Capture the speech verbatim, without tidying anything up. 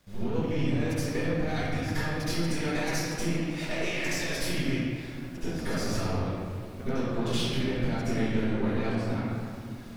Will be next impact is coming Tuesday on Access T V and A X S T V. Discuss this out. Another bullshit impact ain't everywhere else now.